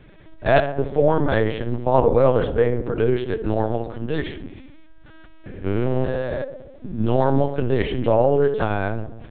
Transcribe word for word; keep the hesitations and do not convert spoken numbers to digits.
at the formation while the well is being produced at normal conditions. Uh, normal conditions all the time.